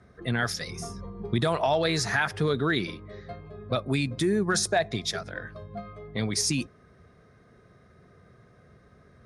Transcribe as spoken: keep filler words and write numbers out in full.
in our faith. We don't always have to agree, but we do respect each other, and we see